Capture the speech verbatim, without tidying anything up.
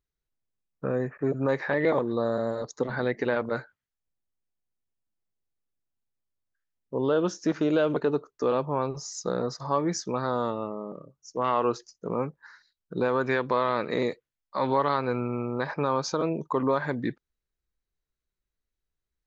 طيب في دماغك حاجة ولا اقترح عليك لعبة؟ والله بصي، في لعبة كده كنت بلعبها مع ناس صحابي، اسمها اسمها عروستي. تمام. اللعبة دي عبارة عن ايه؟ عبارة عن ان احنا مثلا كل واحد بيبقى